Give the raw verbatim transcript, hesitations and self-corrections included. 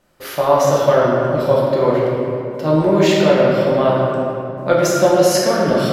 Fás a churm a chochtúir, tá múis gurtha chomh maith, agus tá na scornach